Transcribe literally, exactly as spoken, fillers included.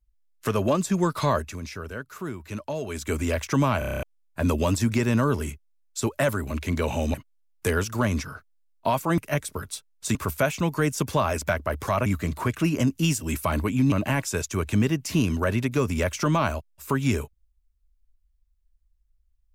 For the ones who work hard to ensure their crew can always go the extra mile, and the ones who get in early so everyone can go home, there's Grainger, offering experts, see professional-grade supplies backed by product you can quickly and easily find what you need, and access to a committed team ready to go the extra mile for you.